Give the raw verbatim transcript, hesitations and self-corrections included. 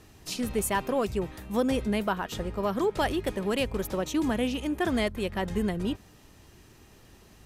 шістдесят років. Вони найбагатша вікова група і категорія користувачів мережі інтернет, яка динамічно